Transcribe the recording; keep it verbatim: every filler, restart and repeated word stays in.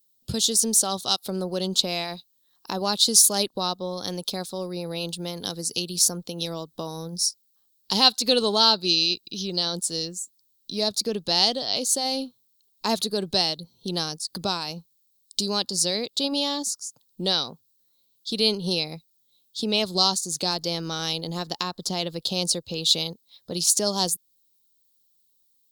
pushes himself up from the wooden chair. I watch his slight wobble and the careful rearrangement of his eighty-something-year-old bones. I have to go to the lobby, he announces. You have to go to bed, I say. I have to go to bed, he nods. Goodbye. Do you want dessert, Jamie asks. No. He didn't hear. He may have lost his goddamn mind and have the appetite of a cancer patient, but he still has